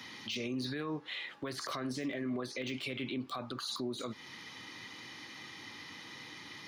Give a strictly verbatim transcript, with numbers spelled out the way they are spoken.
Janesville, Wisconsin, and was educated in public schools of